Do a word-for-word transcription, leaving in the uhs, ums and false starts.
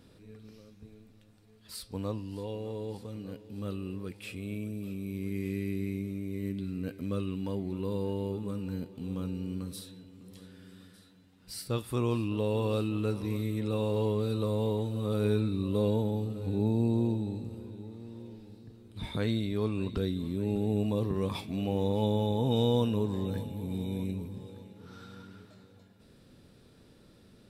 حسبنا الله ونعم الوكيل نعم المولى ونعم النصير استغفر الله الذي لا إله إلا هو الحي القيوم الرحمن الرحيم